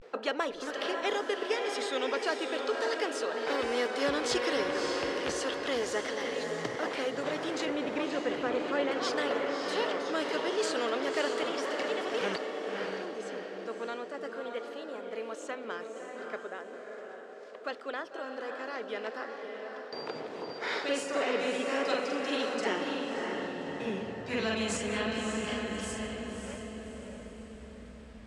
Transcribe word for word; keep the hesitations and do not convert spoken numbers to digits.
Abbia mai visto? Ma che? E Rob e Brienne si sono baciati per tutta la canzone. Oh mio Dio, non ci credo. Che sorpresa, Claire. Ok, dovrei tingermi di grigio per fare Fräulein Schneider. Certo, ma i capelli sono una mia caratteristica. Quindi sì, dopo la nuotata con i delfini andremo a Saint Martin per Capodanno. Qualcun altro andrà ai Caraibi a Natale. Questo è dedicato a tutti i rifugiati e per la mia insegnante Monica.